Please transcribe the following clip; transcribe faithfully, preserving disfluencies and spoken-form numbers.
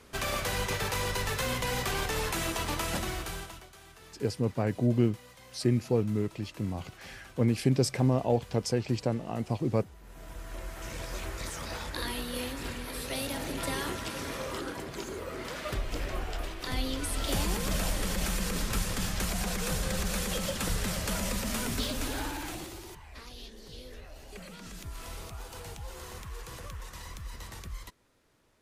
Erstmal bei Google sinnvoll möglich gemacht. Und ich finde, das kann man auch tatsächlich dann einfach über